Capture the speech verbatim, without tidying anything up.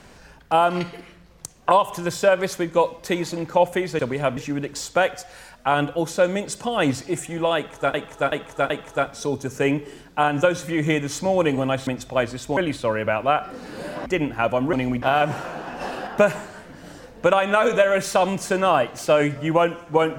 Um, after the service, we've got teas and coffees that we have as you would expect, and also mince pies if you like that, like that, like that, like that sort of thing. And those of you here this morning, when I said mince pies this morning, really sorry about that. Didn't have. I'm running. Um, but but I know there are some tonight, so you won't won't.